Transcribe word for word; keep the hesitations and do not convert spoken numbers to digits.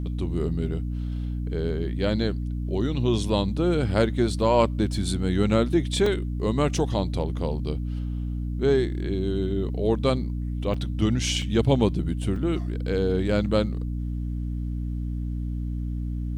bu Ömer'i. Ee, yani oyun hızlandı, herkes daha atletizme yöneldikçe Ömer çok hantal kaldı. Ve e, oradan artık dönüş yapamadı bir türlü. E, yani ben